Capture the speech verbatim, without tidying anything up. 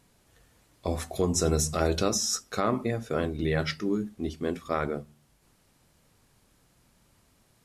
Aufgrund seines Alters kam er für einen Lehrstuhl nicht mehr in Frage.